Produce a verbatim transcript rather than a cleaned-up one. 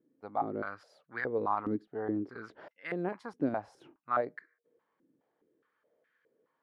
about us. We have a lot of experiences, and not just us. Like